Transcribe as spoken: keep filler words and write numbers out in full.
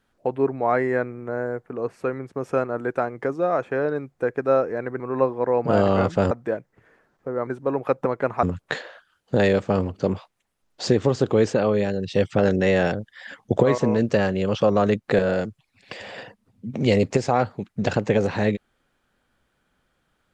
حضور معين آه، في الاساينمنتس مثلا قلت عن كذا، عشان انت كده يعني بيعملوا لك غرامة يعني، اه، فاهم فاهمك. حد يعني. فبيبقى بالنسبة لهم خدت مكان حد. ايوه فاهمك طبعا. بس هي فرصة كويسة قوي يعني، انا شايف فعلا ان هي، وكويس ان اه انت يعني ما شاء الله عليك، آه، يعني بتسعى ودخلت كذا حاجة.